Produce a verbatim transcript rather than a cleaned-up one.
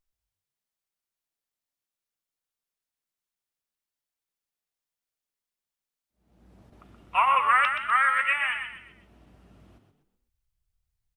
All right, try it again.